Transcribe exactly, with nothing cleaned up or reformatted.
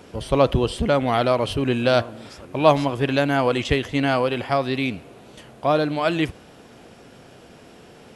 والصلاة والسلام على رسول الله. اللهم اغفر لنا ولشيخنا وللحاضرين. قال المؤلف